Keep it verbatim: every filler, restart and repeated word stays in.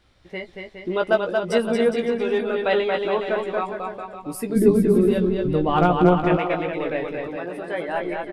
मतलब मतलब जिस वीडियो की ट्यूटोरियल में पहले मैं अपलोड कर चुका हूं उसी वीडियो की ट्यूटोरियल दोबारा अपलोड करने के लिए बोल रहे थे। मैंने सोचा यार